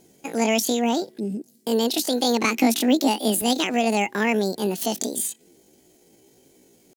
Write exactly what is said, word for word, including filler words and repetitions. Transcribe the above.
literacy rate. Mm-hmm. An interesting thing about Costa Rica is they got rid of their army in the fifties.